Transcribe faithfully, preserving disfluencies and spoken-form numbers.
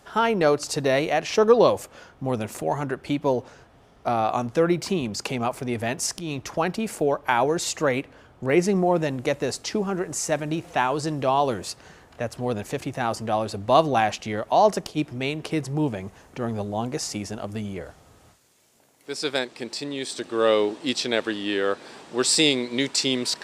high notes today at Sugarloaf. More than four hundred people uh, on thirty teams came out for the event, skiing twenty-four hours straight, raising more than, get this, two hundred seventy thousand dollars. That's more than fifty thousand dollars above last year, all to keep Maine kids moving during the longest season of the year. This event continues to grow each and every year. We're seeing new teams